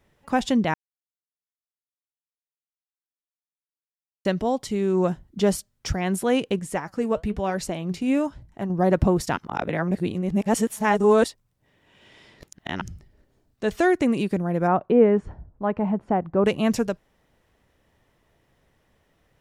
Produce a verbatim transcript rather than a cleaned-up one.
question down. Simple to just translate exactly what people are saying to you and write a post on it. And the third thing that you can write about is, like I had said, go to answer the